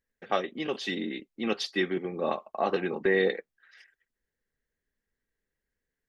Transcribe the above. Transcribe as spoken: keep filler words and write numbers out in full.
はい、命、命っていう部分があるので、